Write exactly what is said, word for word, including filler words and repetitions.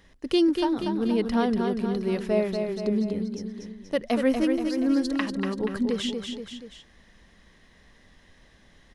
The king found, when he had time to look into the affairs of his dominions, that everything was in the most admirable condition.